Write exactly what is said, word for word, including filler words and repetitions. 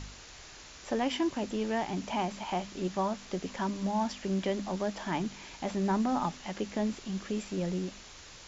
Selection criteria and tests have evolved to become more stringent over time as the number of applicants increased yearly.